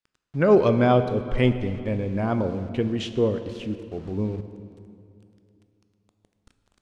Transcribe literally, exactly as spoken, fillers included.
No amount of painting and enameling can restore its youthful bloom.